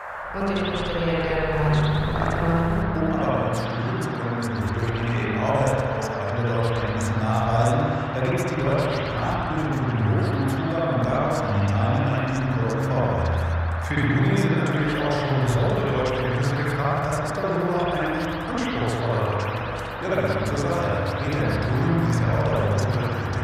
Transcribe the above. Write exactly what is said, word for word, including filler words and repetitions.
Und ich möchte mir gerne manchmal um aber ins Studium zu kommen, müssen die Flüchtlinge eben auch erst ausreichende Deutschkenntnisse nachweisen. Da gibt es die deutsche Sprachprüfung für den Hochschulzugang und daraus sind die Teilnehmer in diesen Kursen vorbereitet. Für die Uni sind natürlich auch schon besondere Deutschkenntnisse gefragt. Das ist dann nur noch ein echt anspruchsvoller Deutschkenntnis. Ja, das ist so Sache. Später im Studium ist ja auch